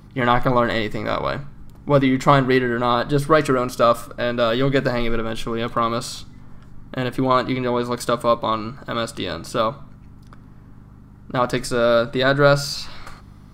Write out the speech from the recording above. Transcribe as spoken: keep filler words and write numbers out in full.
You're not going to learn anything that way. Whether you try and read it or not, just write your own stuff, and uh, you'll get the hang of it eventually, I promise. And if you want, you can always look stuff up on M S D N. So now it takes uh, the address.